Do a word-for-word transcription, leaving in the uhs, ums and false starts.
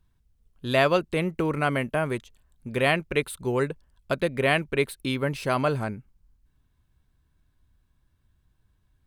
Level ਤਿੰਨ ਟੂਰਨਾਮੈਂਟਾਂ ਵਿੱਚ ਗਰੈਂਡ ਪ੍ਰਿਕਸ ਗੋਲਡ ਅਤੇ ਗਰੈਂਡ ਪ੍ਰਿਕਸ ਈਵੈਂਟ ਸ਼ਾਮਲ ਹਨ।